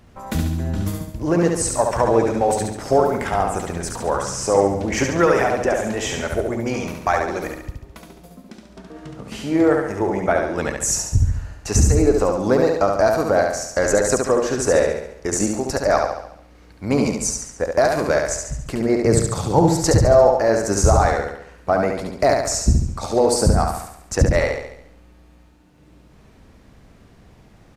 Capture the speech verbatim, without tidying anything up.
Limits are probably the most important concept in this course, so we should really have a definition of what we mean by limit. Here is what we mean by limits. To say that the limit of f of x as x approaches a is equal to L means that f of x can be made as close to L as desired by making x close enough to a.